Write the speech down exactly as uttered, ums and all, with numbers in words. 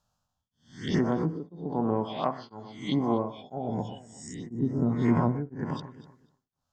J'ai vendu tout en or, argent, ivoire, ambre, et des objets gravés des partout.